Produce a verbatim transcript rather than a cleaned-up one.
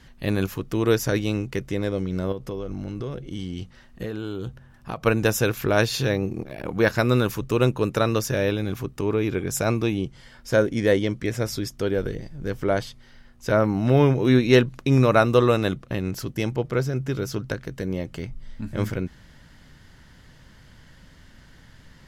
en el futuro es alguien que tiene dominado todo el mundo y él aprende a ser Flash en, viajando en el futuro, encontrándose a él en el futuro y regresando y, o sea, y de ahí empieza su historia de, de Flash. O sea, muy, y él ignorándolo en el en su tiempo presente y resulta que tenía que uh-huh. enfrentar.